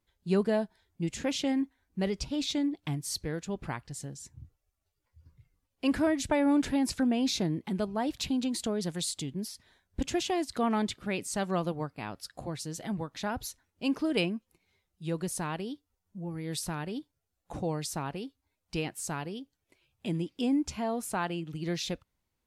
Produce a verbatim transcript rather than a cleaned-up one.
yoga, nutrition, meditation, and spiritual practices. Encouraged by her own transformation and the life-changing stories of her students, Patricia has gone on to create several other workouts, courses, and workshops, including Yoga Sati, Warrior Sati, Core Sati, Dance Sati, and the Intel Sati Leadership